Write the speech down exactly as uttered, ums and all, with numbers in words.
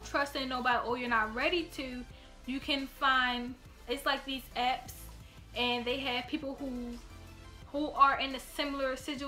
trust in nobody or you're not ready to, you can find, it's like these apps and they have people who who are in a similar situation